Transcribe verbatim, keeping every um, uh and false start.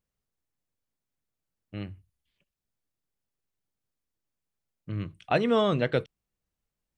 음. 음. 아니면 약간